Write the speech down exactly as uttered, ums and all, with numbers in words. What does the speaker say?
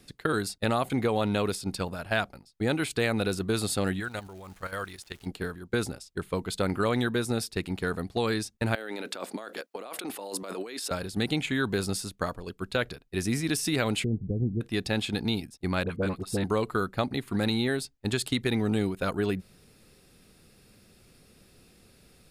occurs and often go unnoticed until that happens. We understand that as a business owner, your number one priority is taking care of your business. You're focused on growing your business, taking care of employees, and hiring in a tough market. What often falls by the wayside is making sure your business is properly protected. It is easy to see how insurance doesn't get the attention it needs. You might have been with the same broker or company for many years and just keep hitting renew without really